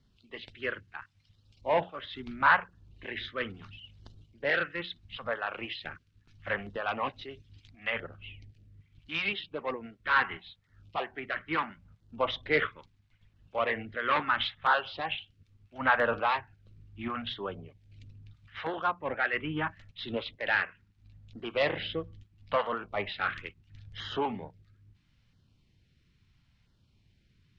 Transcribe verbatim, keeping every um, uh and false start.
despierta, ojos sin mar, risueños, verdes sobre la risa, frente a la noche, negros, iris de voluntades, palpitación, bosquejo, por entre lomas falsas, una verdad y un sueño. Fuga por galería sin esperar, diverso todo el paisaje, sumo,